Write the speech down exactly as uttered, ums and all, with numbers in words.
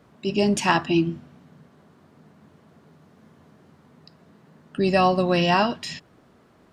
Begin tapping. Breathe all the way out.